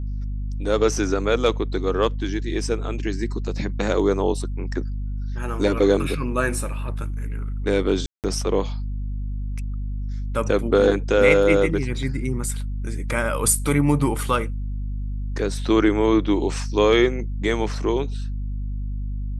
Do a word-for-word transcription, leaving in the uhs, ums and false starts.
لا بس زمان لو كنت جربت جي تي اي سان اندريس دي كنت هتحبها قوي، انا واثق من كده. انا ما لعبة جربتهاش جامدة. اونلاين صراحة يعني. لعبة جامدة الصراحة. طب طب انت ولعبت ايه تاني غير بت... جي دي ايه مثلا؟ كستوري مود واوف لاين. كستوري مود واوف لاين، جيم اوف ثرونز.